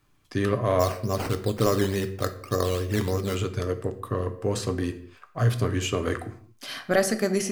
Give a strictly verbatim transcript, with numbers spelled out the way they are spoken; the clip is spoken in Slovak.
štýl a naše potraviny, tak je možné, že ten lepok pôsobí aj v tom vyššom veku. Vraj sa kedysi